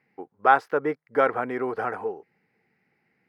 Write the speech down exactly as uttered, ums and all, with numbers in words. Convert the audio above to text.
वास्तविक गर्भनिरोधन हो।